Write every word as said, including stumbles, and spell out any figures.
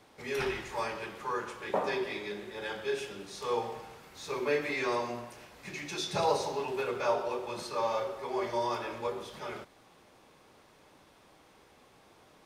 community trying to encourage big thinking and, and ambition. So, so maybe um, could you just tell us a little bit about what was uh, going on and what was kind of